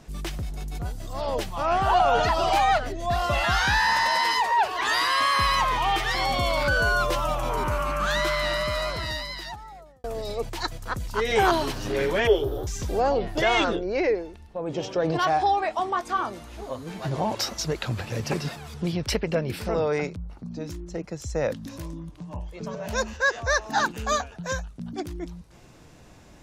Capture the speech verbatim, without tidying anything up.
Oh my God! Well done, you. Well, we just drained it out. Can I pour it on my tongue? Sure. What? That's a bit complicated. You can tip it down your throat. Chloe, just take a sip. Oh.